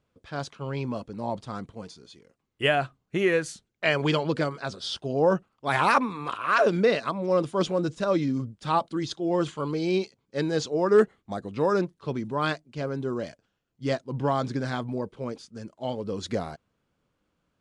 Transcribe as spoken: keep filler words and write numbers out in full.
Pass Kareem up in all-time points this year. Yeah, he is. And we don't look at him as a scorer. Like, I'm, I admit, I'm one of the first ones to tell you top three scorers for me in this order, Michael Jordan, Kobe Bryant, Kevin Durant. Yet LeBron's going to have more points than all of those guys.